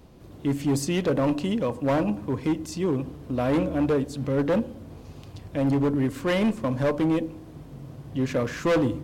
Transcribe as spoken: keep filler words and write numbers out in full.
If you see the donkey of one who hates you lying under its burden, and you would refrain from helping it, you shall surely